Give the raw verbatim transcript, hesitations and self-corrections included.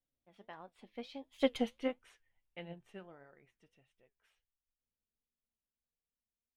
It's about sufficient statistics and ancillary statistics.